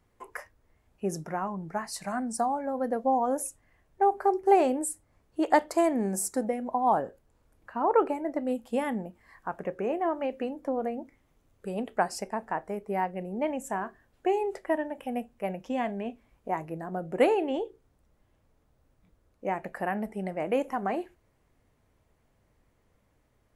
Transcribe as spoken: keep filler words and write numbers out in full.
His brown brush runs all over the walls. No complaints, he attends to them all. කවුරු ගැනද මේ කියන්නේ? අපිට පේනවා මේ පින්තූරෙන් paint brush එකක් අතේ තියාගෙන ඉන්න නිසා paint කරන කෙනෙක් ගැන කියන්නේ. එයාගේ නම Brainy. එයාට කරන්න තියෙන වැඩේ තමයි